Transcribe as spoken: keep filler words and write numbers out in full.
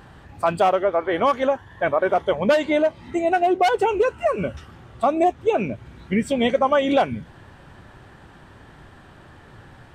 සංචාරක රට එනවා කියලා දැන් රටේ තත්ත්වය හොඳයි කියලා. ඉතින් එහෙනම් ඇයි බය ඡන්දයක් තියන්න? ඡන්දයක් තියන්න. මිනිස්සු මේක තමයි ඉල්ලන්නේ.